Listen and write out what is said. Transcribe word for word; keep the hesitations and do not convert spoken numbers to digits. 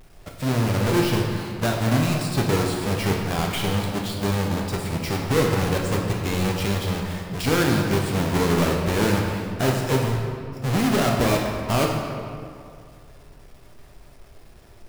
feeling and emotion that leads to those future actions, which then lead to future growth. And that's like the game-changing journey, if you will, right there. And as, as we wrap up, our